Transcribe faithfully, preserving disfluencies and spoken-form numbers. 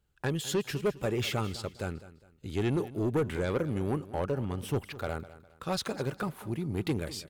امہ سۭتۍ چھُس بہٕ پریشان سپدان ییٚلہ نہٕ اوبر ڈرائیور میون آرڈر منسوخ چھ کران، خاص کر اگر کانٛہہ فوری میٹنگ آسہِ۔